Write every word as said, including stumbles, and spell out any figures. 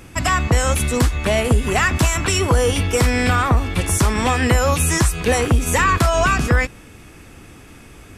I got bills to pay, I can't be waking up at someone else's place. I